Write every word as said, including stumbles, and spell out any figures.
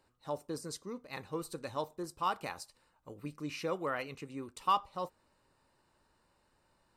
Health Business Group and host of the Health Biz Podcast, a weekly show where I interview top health